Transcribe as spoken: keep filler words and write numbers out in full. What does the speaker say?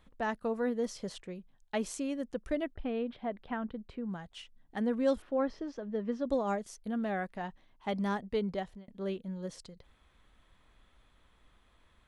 back over this history, I see that the printed page had counted too much, and the real forces of the visible arts in America had not been definitely enlisted.